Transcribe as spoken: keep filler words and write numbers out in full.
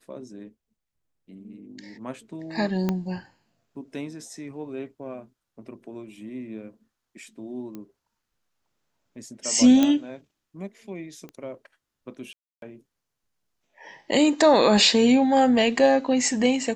fazer. E, mas tu, Caramba. tu tens esse rolê com a antropologia, estudo, pensa em trabalhar, Sim. né? Como é que foi isso pra, pra tu chegar aí? É, então, eu achei uma mega coincidência